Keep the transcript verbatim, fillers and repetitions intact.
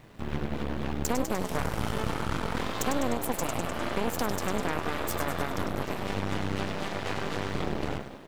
ten point one. ten minutes a day, based on ten guidelines for a brand.